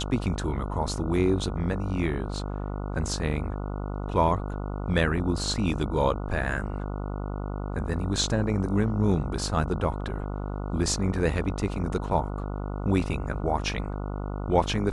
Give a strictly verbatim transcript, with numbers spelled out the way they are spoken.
speaking to him across the waves of many years, and saying, "Clark, Mary will see the god Pan." And then he was standing in the grim room beside the doctor, listening to the heavy ticking of the clock, waiting and watching, watching the